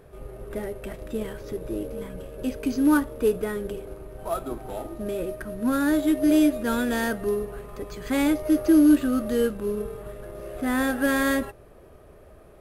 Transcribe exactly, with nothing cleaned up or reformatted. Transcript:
Ta cafetière se déglingue. Excuse-moi, t'es dingue. Pas de vent. Mais quand moi je glisse dans la boue, toi tu restes toujours debout. Ça va.